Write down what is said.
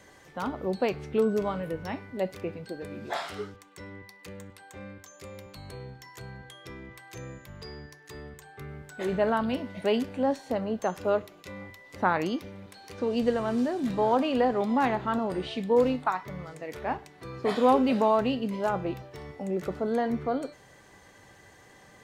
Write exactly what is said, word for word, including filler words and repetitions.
ரொம்ப எக்ஸ்க்ளூசிவான design. Let's get into the video. இதெல்லாமே weightless semi tussar sorry. So இதில் வந்து பாடியில் ரொம்ப அழகான ஒரு ஷிபோரி பேட்டர்ன் வந்திருக்கு. ஸோ த்ரூ அவுட் தி பாடி இதுதான் அப்படி உங்களுக்கு ஃபுல் அண்ட் ஃபுல்